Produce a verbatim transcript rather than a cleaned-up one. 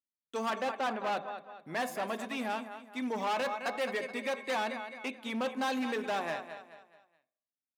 ਤੁਹਾਡਾ ਧੰਨਵਾਦ। ਮੈਂ ਸਮਝਦੀ ਹਾਂ ਕਿ ਮੁਹਾਰਤ ਅਤੇ ਵਿਅਕਤੀਗਤ ਧਿਆਨ ਇੱਕ ਕੀਮਤ ਨਾਲ ਹੀ ਮਿਲਦਾ ਹੈ।